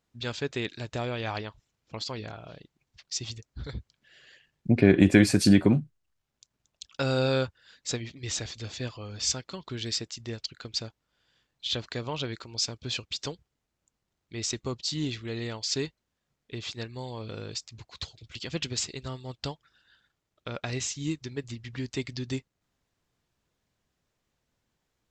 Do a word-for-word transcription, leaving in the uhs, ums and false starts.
bien faite et à l'intérieur, il y a rien. Pour l'instant, il y a... c'est vide. Ok, et t'as eu cette idée comment? Euh, ça, m'est- mais ça fait- doit faire euh, cinq ans que j'ai cette idée, un truc comme ça. J'avoue qu'avant, j'avais commencé un peu sur Python, mais c'est pas opti et je voulais aller en C. Et finalement, euh, c'était beaucoup trop compliqué. En fait, j'ai passé énormément de temps euh, à essayer de mettre des bibliothèques deux D.